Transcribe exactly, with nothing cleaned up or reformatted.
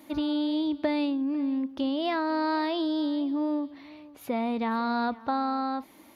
री बन के आई हूँ सरापा